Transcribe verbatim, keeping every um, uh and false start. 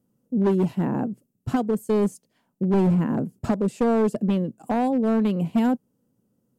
we have publicists, we have publishers. I mean, all learning how